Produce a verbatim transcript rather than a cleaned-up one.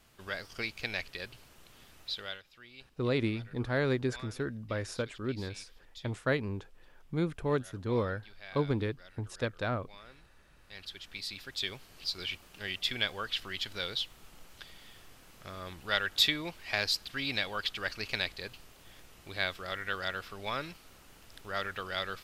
directly connected. So out of three, the lady, entirely disconcerted by such rudeness and frightened, moved towards the door, opened it, and stepped out. And switch P C for two. So there are your two networks for each of those. Um, router two has three networks directly connected. We have router to router for one, router to router